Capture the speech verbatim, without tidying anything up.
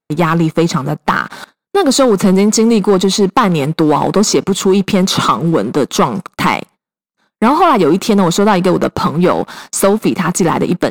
压力非常的大。那个时候我曾经经历过就是半年多啊，我都写不出一篇长文的状态。然后后来有一天呢，我收到一个我的朋友 Sophie 她寄来的一本